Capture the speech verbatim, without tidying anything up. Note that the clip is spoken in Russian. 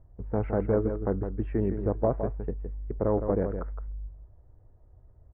Наша обязанность по обеспечению безопасности и правопорядка.